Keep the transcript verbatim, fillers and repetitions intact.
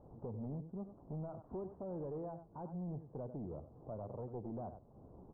dos ministros una fuerza de tarea administrativa para recopilar,